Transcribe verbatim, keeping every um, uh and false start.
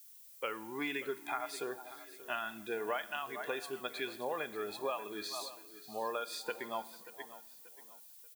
a really good passer, and uh, right now he plays with Mattias Norlinder as well, who's more or less stepping off